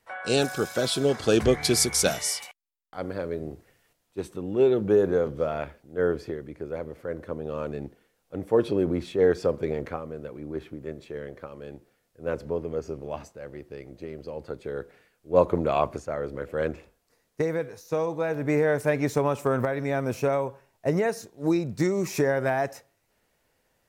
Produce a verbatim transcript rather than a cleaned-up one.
and Professional Playbook to Success. I'm having just a little bit of uh, nerves here because I have a friend coming on, and unfortunately we share something in common that we wish we didn't share in common, and that's both of us have lost everything. James Altucher, welcome to Office Hours, my friend. David, so glad to be here. Thank you so much for inviting me on the show. And yes, we do share that.